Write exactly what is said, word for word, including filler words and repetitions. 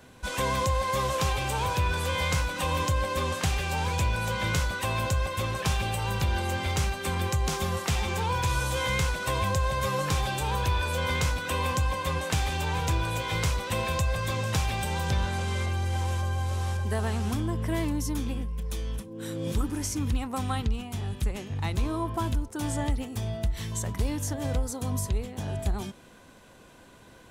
Давай мы на краю земли выбросим в небо монеты, они упадут у зари, согреются розовым светом.